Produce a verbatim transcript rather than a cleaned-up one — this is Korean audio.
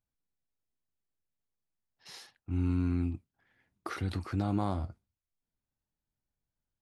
음, 그래도 그나마